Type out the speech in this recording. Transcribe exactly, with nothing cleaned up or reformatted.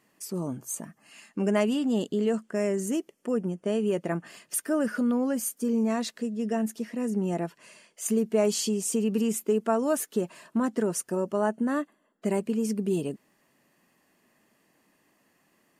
солнца. Мгновение, и легкая зыбь, поднятая ветром, всколыхнулась с тельняшкой гигантских размеров. Слепящие серебристые полоски матросского полотна торопились к берегу.